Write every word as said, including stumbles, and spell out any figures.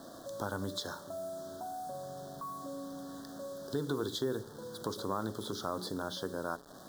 Paramitja. Lep dober večer, spoštovani poslušalci našega radia.